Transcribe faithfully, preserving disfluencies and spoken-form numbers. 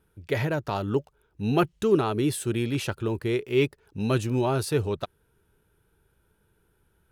گہرا تعلق مٹّو نامی سریلی شکلوں کے ایک مجموعہ سے ہوتا